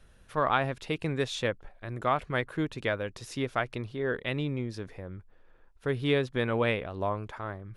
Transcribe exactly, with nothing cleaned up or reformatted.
For I have taken this ship, and got my crew together to see if I can hear any news of him, for he has been away a long time.